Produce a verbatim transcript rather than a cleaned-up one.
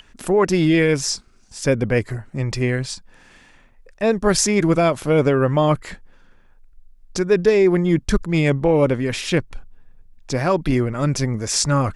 Forty years, said the baker, in tears, and proceed without further remark, to the day when you took me aboard of your ship, to help you in hunting the Snark.